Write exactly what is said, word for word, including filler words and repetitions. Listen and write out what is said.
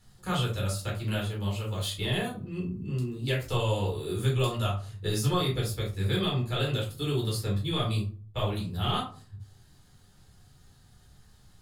Pokażę teraz w takim razie może właśnie, mm, mm, jak to wygląda y, z mojej perspektywy. Mam kalendarz, który udostępniła mi Paulina.